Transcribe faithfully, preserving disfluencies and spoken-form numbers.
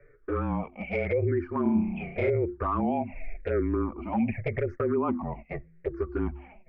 Rozmýšľam, čo je stalo, ten, že on by si to predstavil ako. V podstate